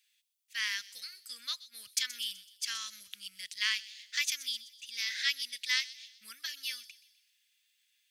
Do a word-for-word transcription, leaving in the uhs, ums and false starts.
Và cũng cứ mốc một trăm nghìn cho một nghìn lượt like, hai trăm nghìn thì là hai nghìn lượt like, muốn bao nhiêu thì